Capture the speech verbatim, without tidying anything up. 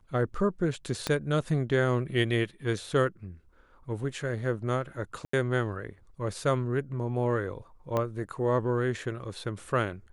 I purpose to set nothing down in it as certain, of which I have not a clear memory, or some written memorial, or the corroboration of some friend,